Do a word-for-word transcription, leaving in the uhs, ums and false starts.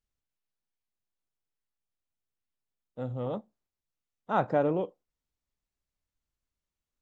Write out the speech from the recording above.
Aham. Ah, cara, eu não,